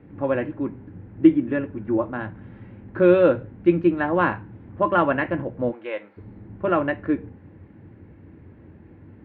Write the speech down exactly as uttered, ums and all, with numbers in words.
พอเวลาที่กูได้ยินเรื่องกูยั่วมากคือจริงๆแล้วว่าพวกเราวันนัดกันหกโมงเย็นพวกเรานัดคือ